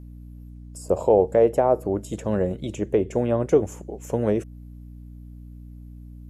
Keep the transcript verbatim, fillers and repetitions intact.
此后该家族继承人一直被中央政府封为